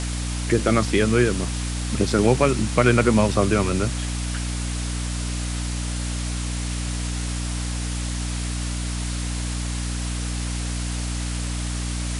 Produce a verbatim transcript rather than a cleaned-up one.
qué están haciendo y demás. No sé cómo cuál, cuál es la que más usan últimamente.